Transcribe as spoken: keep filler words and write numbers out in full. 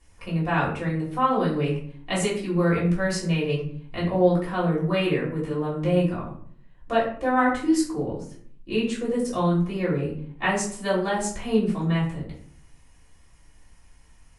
about during the following week as if you were impersonating an old colored waiter with the lumbago. But there are two schools, each with its own theory as to the less painful method.